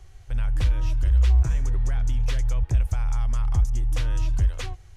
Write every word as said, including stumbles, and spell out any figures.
but not cuss. I ain't with the rap beef Draco pedophile. All my ops get touched.